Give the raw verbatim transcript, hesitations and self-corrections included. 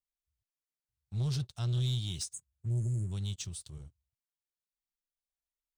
Может, оно и есть, но я его не чувствую.